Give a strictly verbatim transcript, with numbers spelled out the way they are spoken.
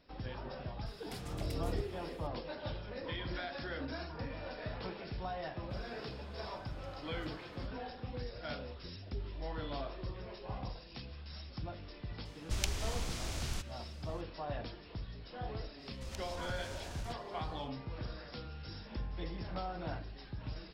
Ian Beckham. Quickest player. Luke. Uh, Warrior. Slowest player. Scott Birch. Fat Lump. Biggest moaner.